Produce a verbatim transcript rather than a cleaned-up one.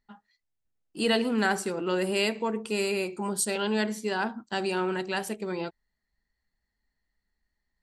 ir al gimnasio. Lo dejé porque como estoy en la universidad, había una clase que me había